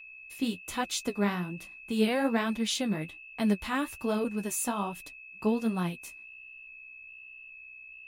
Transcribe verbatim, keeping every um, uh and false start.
feet touched the ground, the air around her shimmered, and the path glowed with a soft, golden light.